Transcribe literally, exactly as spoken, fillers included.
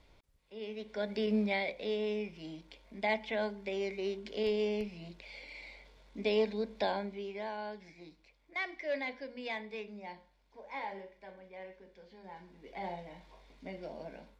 Erik och Dinja, Erik, Dacsok délig, Erik, délután virágzik. Nem kell nekünk milyen Dinja, akkor elöktem a gyereket az ölemű erre, meg arra.